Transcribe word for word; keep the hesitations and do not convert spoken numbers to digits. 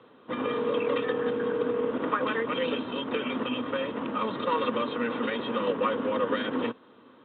Whitewater. My name is Lucas Fay. I was calling about some information on whitewater rafting.